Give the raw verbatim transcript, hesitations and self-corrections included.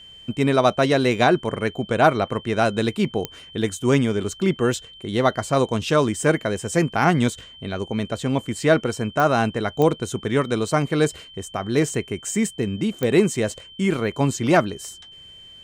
Tiene la batalla legal por recuperar la propiedad del equipo. El ex dueño de los Clippers, que lleva casado con Shelly cerca de sesenta años, en la documentación oficial presentada ante la Corte Superior de Los Ángeles, establece que existen diferencias irreconciliables.